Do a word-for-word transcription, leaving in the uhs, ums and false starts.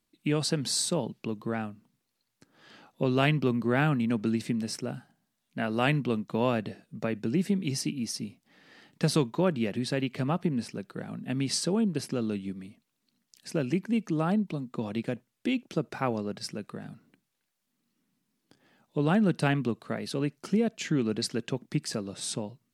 I osem sol blug graun. O line blung graun I no belief him nisla. Na line blung God by belief him isi isi. Tas o God yet who said he come up him nisla graun, and me so him disla lo yumi. Sla lig lig line blung God, he got big pla power lo disla graun. O line lo time blo Christ, o li clear true lo disla tok pixa lo sol.